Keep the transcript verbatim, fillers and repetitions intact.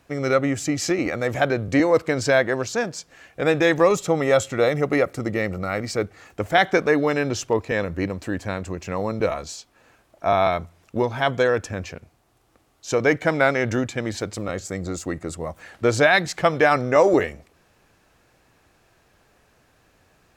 the W C C, and they've had to deal with Gonzaga ever since. And then Dave Rose told me yesterday, and he'll be up to the game tonight, he said, the fact that they went into Spokane and beat them three times, which no one does, uh, will have their attention. So they come down here. Drew Timme said some nice things this week as well. The Zags come down knowing